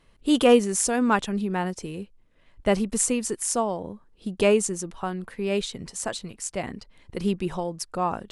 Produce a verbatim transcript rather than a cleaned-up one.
He gazes so much on humanity that he perceives its soul. He gazes upon creation to such an extent that he beholds God.